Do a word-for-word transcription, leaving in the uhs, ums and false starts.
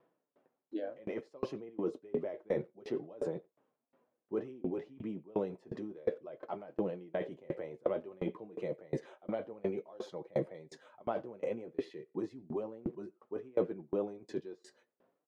Yeah. And if social media was big back then, which it wasn't, would he would he be willing to do that? Like, I'm not doing any Nike campaigns. I'm not doing any Puma campaigns. I'm not doing any Arsenal campaigns. I'm not doing any of this shit. Was he willing? Was would he have been willing to just